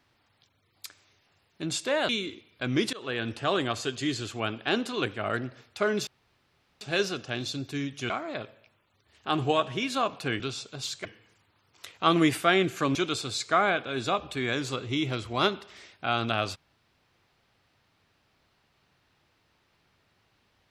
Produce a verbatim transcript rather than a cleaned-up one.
Instead, he immediately, in telling us that Jesus went into the garden, turns his attention to Judas Iscariot and what he's up to. Judas Iscariot. And we find from Judas Iscariot is up to is that he has went and has